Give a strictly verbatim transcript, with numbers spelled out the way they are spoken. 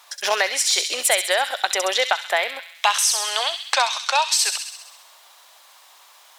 Journaliste chez Insider, interrogé par Time. Par son nom, Corps Corps se...